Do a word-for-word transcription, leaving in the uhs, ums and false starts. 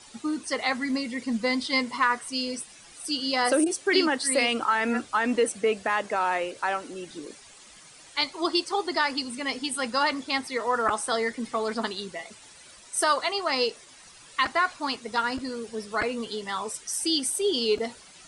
booths at every major convention, PAX East, C E S. So he's pretty E three. Much saying, I'm I'm this big bad guy, I don't need you. And, well, he told the guy he was gonna, he's like, go ahead and cancel your order, I'll sell your controllers on eBay. So anyway, at that point, the guy who was writing the emails C C'd